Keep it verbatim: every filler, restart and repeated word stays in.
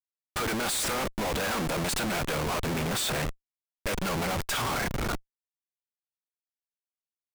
För det mesta var det enda mister Meadow hade med sig ett nummer av Time.